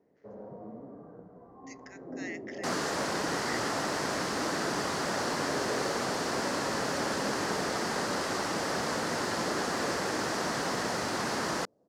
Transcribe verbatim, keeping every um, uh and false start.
Ты какая красивая.